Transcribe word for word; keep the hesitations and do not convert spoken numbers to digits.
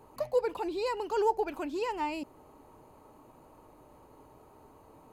ก็กูเป็นคนเหี้ยมึงก็รู้ว่ากูเป็นคนเหี้ยไง